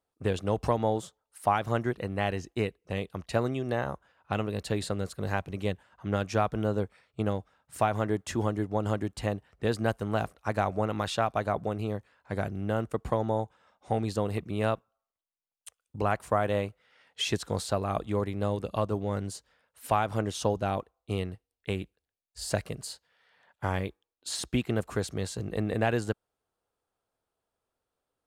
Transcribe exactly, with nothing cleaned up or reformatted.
There's no promos, five hundred, and that is it. I'm telling you now, I'm not going to tell you something that's going to happen again. I'm not dropping another, you know, five hundred, two hundred, one hundred, ten. There's nothing left. I got one at my shop. I got one here. I got none for promo. Homies, don't hit me up. Black Friday, shit's going to sell out. You already know the other ones. five hundred sold out in eight seconds. All right. Speaking of Christmas, and, and, and that is the